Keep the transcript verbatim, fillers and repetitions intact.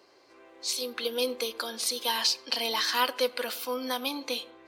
simplemente consigas relajarte profundamente